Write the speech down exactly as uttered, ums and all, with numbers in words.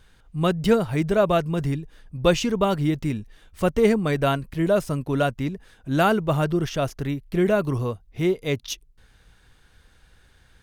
मध्य हैदराबादमधील बशीरबाग येथील फतेह मैदान क्रीडा संकुलातील लाल बहादूर शास्त्री क्रीडागृह हे एच.